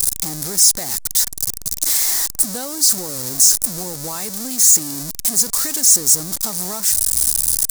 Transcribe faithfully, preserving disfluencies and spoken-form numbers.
and respect. Those words were widely seen as a criticism of Russia.